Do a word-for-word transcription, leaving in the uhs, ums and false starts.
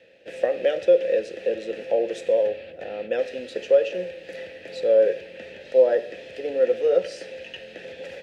Front mount it as it is an older style uh, mounting situation. So by getting rid of this,